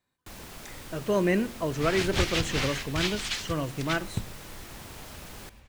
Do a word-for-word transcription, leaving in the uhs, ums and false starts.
Actualment, els horaris de preparació de les comandes són els dimarts.